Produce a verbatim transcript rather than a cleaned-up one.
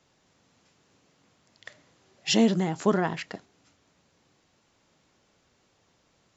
жирная фуражка